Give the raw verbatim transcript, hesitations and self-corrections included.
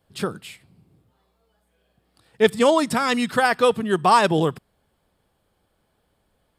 church. If the only time you crack open your Bible or